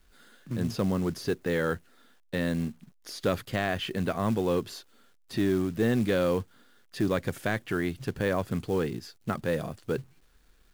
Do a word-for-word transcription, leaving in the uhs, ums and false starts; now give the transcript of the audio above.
mm-hmm. and someone would sit there and stuff cash into envelopes to then go to like a factory to pay off employees. Not pay off, but